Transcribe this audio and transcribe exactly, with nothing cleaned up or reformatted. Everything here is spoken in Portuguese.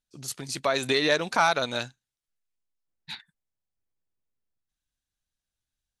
Um dos principais dele era um cara, né?